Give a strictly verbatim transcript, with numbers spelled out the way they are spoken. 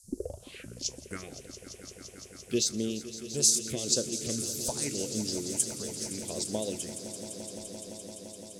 Now, this means this concept becomes vital in Druid's cosmology.